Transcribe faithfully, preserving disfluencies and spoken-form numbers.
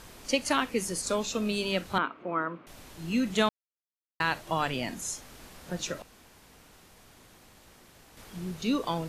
TikTok is a social media platform. You don't own that audience, but you're, you do own